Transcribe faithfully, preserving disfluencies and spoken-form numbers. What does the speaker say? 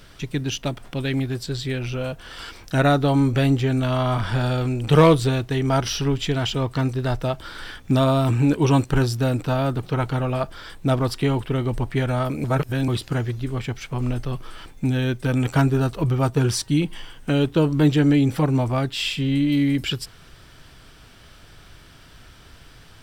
Kiedy sztab podejmie decyzję, że Radom będzie na drodze tej marszrucie naszego kandydata na urząd prezydenta, doktora Karola Nawrockiego, którego popiera Prawo i Sprawiedliwość, a przypomnę, to ten kandydat obywatelski, to będziemy informować i przedstawiać.